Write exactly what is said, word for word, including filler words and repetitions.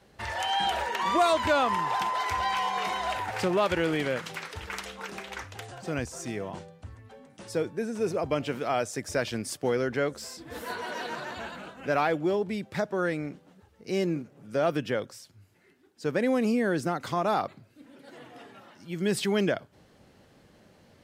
Welcome to Love It or Leave It. So nice to see you all. So this is a bunch of uh, Succession spoiler jokes that I will be peppering in the other jokes. So if anyone here is not caught up, you've missed your window.